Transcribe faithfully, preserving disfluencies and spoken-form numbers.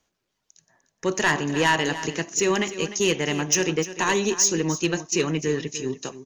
Potrà rinviare l'applicazione e chiedere maggiori dettagli sulle motivazioni del rifiuto.